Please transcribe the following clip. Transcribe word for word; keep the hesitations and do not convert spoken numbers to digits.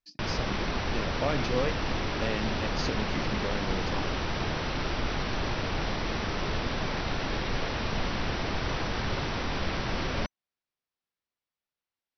it's something that, you know, I enjoy, and it certainly keeps me going all the time.